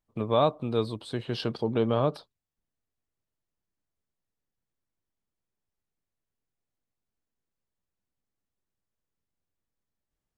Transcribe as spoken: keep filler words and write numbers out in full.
warten, der so psychische Probleme hat?